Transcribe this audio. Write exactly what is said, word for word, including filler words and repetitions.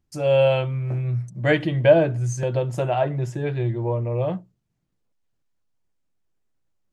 ähm, Breaking Bad ist ja dann seine eigene Serie geworden, oder?